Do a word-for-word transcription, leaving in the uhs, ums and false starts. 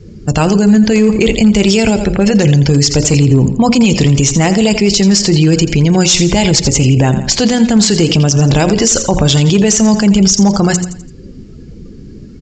metalų gamintojų ir interjero apipavidalintojų specialybių. Mokiniai turintys negalią kviečiami studijuoti pynimo iš vytelių specialybę. Studentams suteikiamas bendrabutis, o pažangiai besimokantiems mokamas